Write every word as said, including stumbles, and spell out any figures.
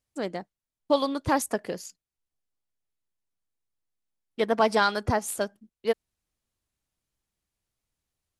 mıydı? Kolunu ters takıyorsun. Ya da bacağını ters tak. Ya